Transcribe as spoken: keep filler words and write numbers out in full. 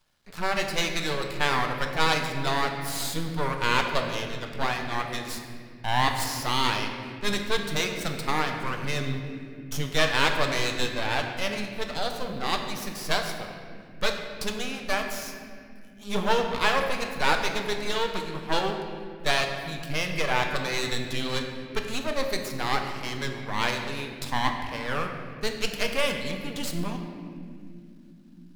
kind of take into account if a guy's not super acclimated to playing on his offside, then it could take some time for him to get acclimated to that, and he could also not be successful. But to me, that's, you hope, I don't think it's that big of a deal, but you hope that he can get acclimated and do it. But even if it's not him and Riley top pair, then again, you can just move.